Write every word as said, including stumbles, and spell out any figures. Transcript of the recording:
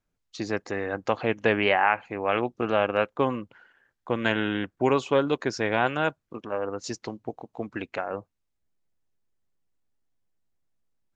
Si se te antoja ir de viaje o algo, pues la verdad con, con el puro sueldo que se gana, pues la verdad sí está un poco complicado.